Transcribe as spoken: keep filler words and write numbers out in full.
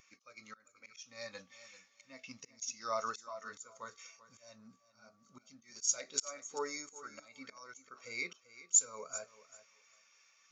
be plugging your information in and connecting things to your autoresponder and so forth, then um, we can do the site design for you for ninety dollars per page. So uh,